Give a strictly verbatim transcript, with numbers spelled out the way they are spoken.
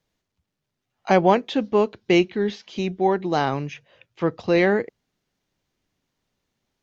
I want to book Baker's Keyboard Lounge for Claire